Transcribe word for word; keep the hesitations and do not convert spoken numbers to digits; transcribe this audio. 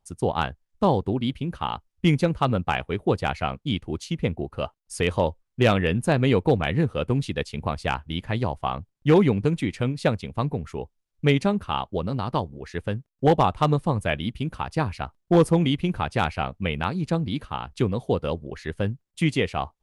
子作案，盗读礼品卡，并将它们摆回货架上，意图欺骗顾客。随后，两人在没有购买任何东西的情况下离开药房。由永登据称向警方供述，每张卡我能拿到五十分，我把它们放在礼品卡架上，我从礼品卡架上每拿一张礼卡就能获得五十分。据介绍，